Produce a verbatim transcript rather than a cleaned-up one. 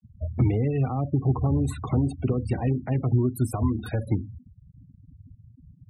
mehrere Arten von Cons. Cons bedeutet ja ein, einfach nur zusammentreffen.